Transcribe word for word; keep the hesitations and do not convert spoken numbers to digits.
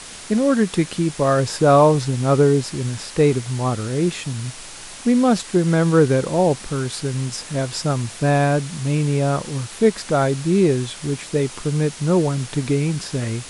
In order to keep ourselves and others in a state of moderation, we must remember that all persons have some fad, mania, or fixed ideas which they permit no one to gainsay.